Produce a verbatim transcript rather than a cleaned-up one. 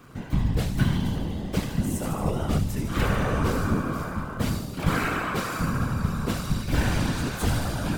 It's all up to you.